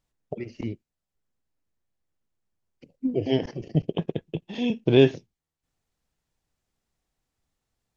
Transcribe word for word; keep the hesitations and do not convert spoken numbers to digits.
polisi. Terus